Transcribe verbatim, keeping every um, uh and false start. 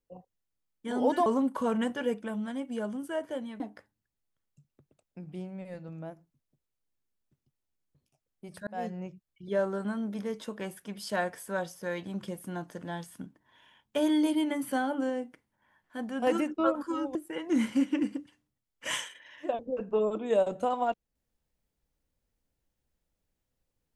Bu o da Oğlum Cornetto reklamları hep yalın zaten ya. Bak. bilmiyordum ben. Hiç Kanka, benlik. Yalın'ın bile çok eski bir şarkısı var, söyleyeyim kesin hatırlarsın. Ellerine sağlık. Hadi dur Hadi dur dur. okulda seni. Ya, doğru ya. Tam